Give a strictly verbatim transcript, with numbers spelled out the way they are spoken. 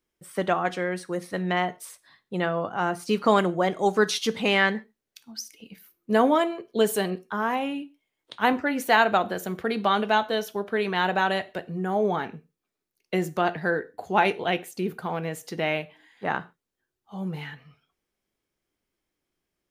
The Dodgers, with the Mets. You know, uh, Steve Cohen went over to Japan. Oh, Steve. No one, listen, I, I'm pretty sad about this. I'm pretty bummed about this. We're pretty mad about it, but no one is butthurt quite like Steve Cohen is today. Yeah. Oh, man.